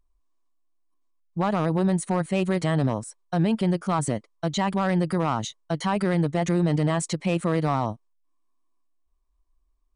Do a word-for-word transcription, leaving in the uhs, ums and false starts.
What are a woman's four favorite animals? A mink in the closet, a jaguar in the garage, a tiger in the bedroom, and an ass to pay for it all.